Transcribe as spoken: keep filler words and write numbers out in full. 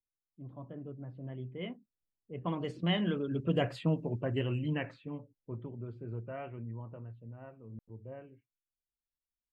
une trentaine d'autres nationalités. Et pendant des semaines, le, le peu d'action, pour ne pas dire l'inaction, autour de ces otages au niveau international, au niveau belge,